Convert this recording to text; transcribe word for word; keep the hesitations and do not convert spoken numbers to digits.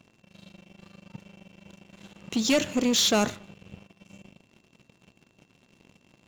Пьер Ришар.